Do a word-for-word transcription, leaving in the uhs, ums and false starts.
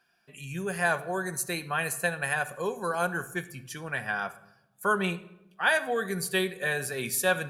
You have Oregon State minus ten and a half, over under fifty-two and a half. For me, I have Oregon State as a seven